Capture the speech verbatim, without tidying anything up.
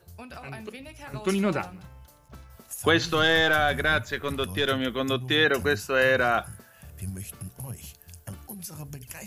Und auch ein wenig Antonino Danna. Questo era, grazie condottiero mio condottiero, questo era